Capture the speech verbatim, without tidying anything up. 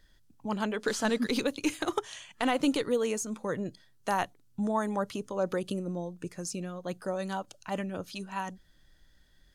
one hundred percent agree with you. And I think it really is important that more and more people are breaking the mold because, you know, like growing up, I don't know if you had